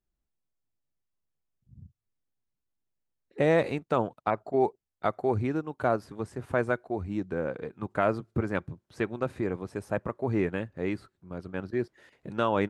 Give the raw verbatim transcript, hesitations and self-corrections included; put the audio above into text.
É, então, a, co a corrida, no caso, se você faz a corrida, eh, no caso, por exemplo, segunda-feira, você sai pra correr, né? É isso, mais ou menos isso? Não, aí